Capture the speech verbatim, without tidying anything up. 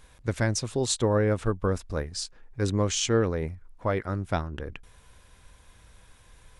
The fanciful story of her birthplace is most surely quite unfounded.